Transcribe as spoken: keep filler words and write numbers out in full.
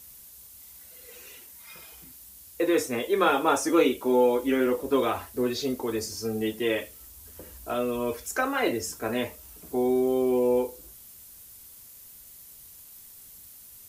えっとですね、今、まあ、すごい、こう、いろいろことが同時進行で進んでいて、あの、ふつかまえですかね、こう、